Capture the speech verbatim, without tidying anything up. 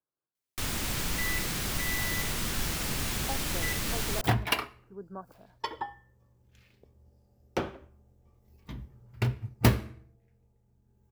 He would mutter.